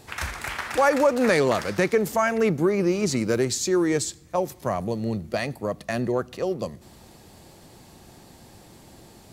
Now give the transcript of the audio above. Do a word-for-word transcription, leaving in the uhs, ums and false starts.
Why wouldn't they love it? They can finally breathe easy that a serious health problem won't bankrupt and or kill them.